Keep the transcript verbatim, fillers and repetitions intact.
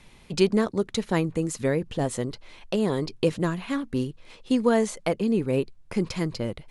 He did not look to find things very pleasant, and, if not happy, he was, at any rate, contented.